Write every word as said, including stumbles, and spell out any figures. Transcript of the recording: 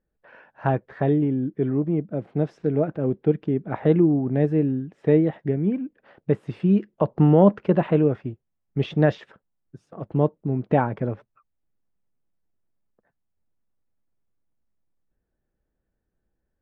هتخلي ال- الرومي يبقى في نفس الوقت، او التركي يبقى حلو ونازل سايح جميل، بس فيه اطماط كده حلوة فيه، مش ناشفة، بس اطماط ممتعة كده.